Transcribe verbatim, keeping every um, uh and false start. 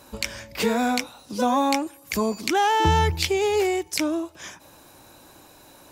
그런 복락기도